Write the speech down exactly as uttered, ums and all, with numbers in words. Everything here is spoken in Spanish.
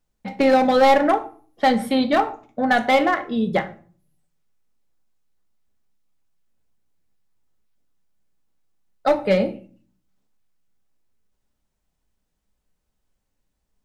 Vestido moderno, sencillo, una tela y ya. Ok.